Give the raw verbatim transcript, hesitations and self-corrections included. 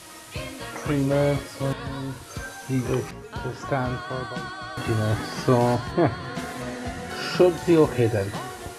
three minutes and leave it to stand for about twenty minutes, so yeah, should be okay then.